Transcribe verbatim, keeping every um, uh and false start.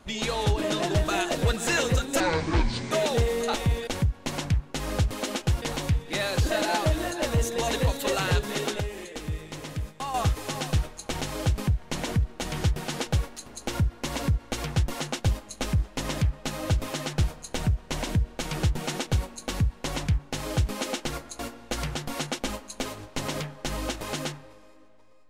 Dio ng gumba, one zil to top. Go! Yeah, shout out. Lollipop for life. Oh.